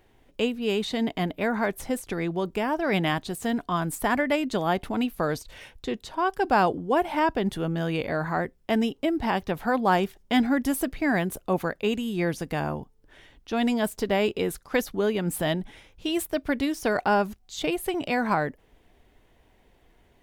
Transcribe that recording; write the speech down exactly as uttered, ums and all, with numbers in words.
Aviation and Earhart's history will gather in Atchison on Saturday, July twenty-first, to talk about what happened to Amelia Earhart and the impact of her life and her disappearance over eighty years ago. Joining us today is Chris Williamson. He's the producer of Chasing Earhart.